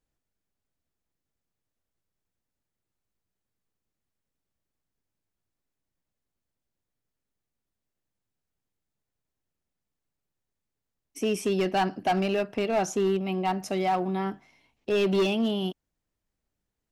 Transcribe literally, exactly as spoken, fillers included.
Sí, sí, yo tam- también lo espero, así me engancho ya una eh, bien y,